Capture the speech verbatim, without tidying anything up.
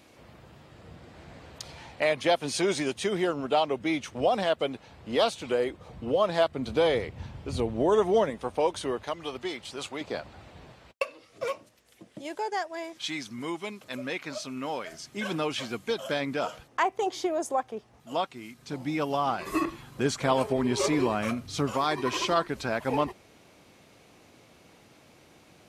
And Jeff and Susie, the two here in Redondo Beach, one happened yesterday, one happened today. This is a word of warning for folks who are coming to the beach this weekend. You go that way. She's moving and making some noise, even though she's a bit banged up. I think she was lucky. Lucky to be alive. This California sea lion survived a shark attack a month